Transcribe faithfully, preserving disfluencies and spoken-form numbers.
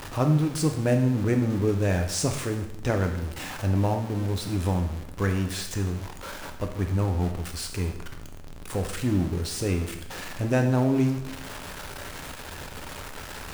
Hundreds of men and women were there, suffering terribly, and among them was Yvonne, brave still, but with no hope of escape. For few were saved, and then only